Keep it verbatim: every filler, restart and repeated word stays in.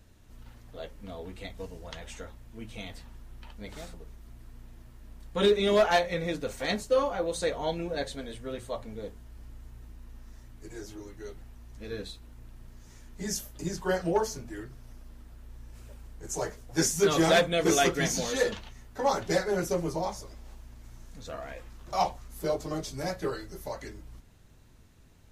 Like, no, we can't go the one extra. We can't. And they canceled it. But it, you know what? I, in his defense, though, I will say all new X-Men is really fucking good. It is really good. It is. He's he's Grant Morrison, dude. It's like, this is a no, gem. I've never liked Grant Morrison. Come on, Batman and Son was awesome. It's all right. Oh, failed to mention that during the fucking